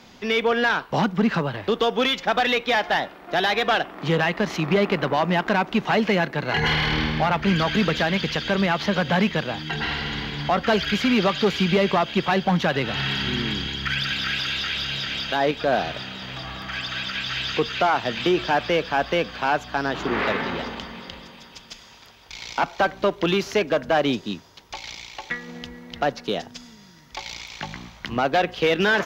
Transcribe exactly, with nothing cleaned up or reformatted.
नहीं बोलना। बहुत बुरी खबर है। तू तो बुरी खबर लेके आता है। चल आगे बढ़। ये रायकर सीबीआई के दबाव में आकर आपकी फाइल तैयार कर रहा है और अपनी नौकरी बचाने के चक्कर में आपसे गद्दारी कर रहा है और कल किसी भी वक्त वो सीबीआई को आपकी फाइल पहुंचा देगा। रायकर कुत्ता हड्डी खाते खाते घास खाना शुरू कर दिया। अब तक तो पुलिस से गद्दारी की, बच गया, मगर खेरनार